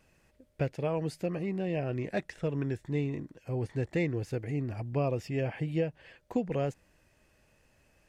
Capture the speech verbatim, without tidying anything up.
بترا ومستمعينا يعني أكثر من اثنين أو اثنتين وسبعين عبارة سياحية كبرى